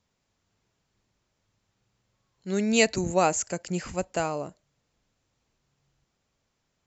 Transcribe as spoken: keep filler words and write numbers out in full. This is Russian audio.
ну нету вас как не хватало